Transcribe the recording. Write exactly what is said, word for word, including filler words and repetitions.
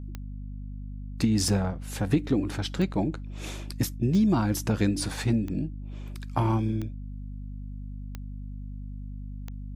dieser Verwicklung und Verstrickung ist niemals darin zu finden, ähm,